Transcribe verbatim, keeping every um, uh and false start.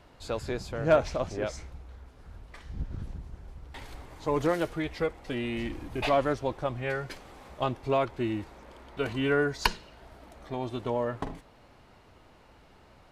Celsius? Or yeah, Celsius. Yep. So during the pre-trip, the, the drivers will come here, unplug the, the heaters, close the door,